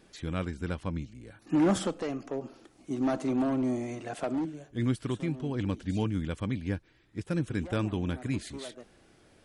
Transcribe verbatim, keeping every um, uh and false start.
de la familia. En nuestro tiempo, el matrimonio y la familia. En nuestro tiempo, el matrimonio y la familia están enfrentando una crisis.